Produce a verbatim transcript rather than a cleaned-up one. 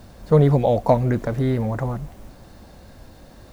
ช่วงนี้ผมออกกองดึกกับพี่ผมขอโทษ